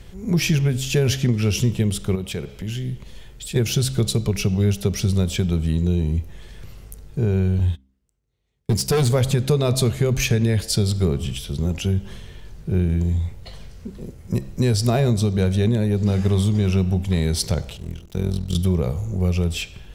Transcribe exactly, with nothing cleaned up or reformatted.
Musisz być ciężkim grzesznikiem, skoro cierpisz i właściwie wszystko, co potrzebujesz, to przyznać się do winy. I, yy, więc to jest właśnie to, na co Hiob się nie chce zgodzić. To znaczy, yy, nie, nie znając objawienia, jednak rozumie, że Bóg nie jest taki, że to jest bzdura uważać